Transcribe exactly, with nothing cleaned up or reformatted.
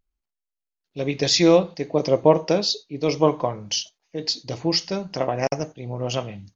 L'habitació té quatre portes i dos balcons, fets de fusta treballada primorosament.